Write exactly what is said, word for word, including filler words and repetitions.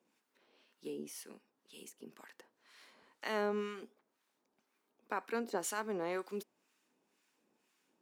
E é isso, e é isso que importa. Um, pá, pronto, já sabem, não é? Eu comecei